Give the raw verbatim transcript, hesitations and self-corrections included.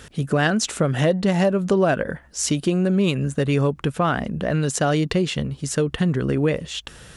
He glanced from head to head of the letter, seeking the means that he hoped to find, and the salutation he so tenderly wished.